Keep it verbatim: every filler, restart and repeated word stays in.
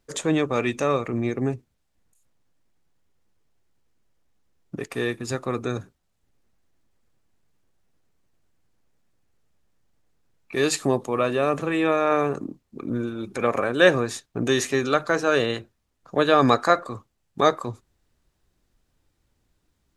Sueño para ahorita dormirme. ¿De qué, qué se acordó? Que es como por allá arriba, l- pero re lejos. Donde dice que es la casa de, ¿cómo se llama? Macaco. Maco.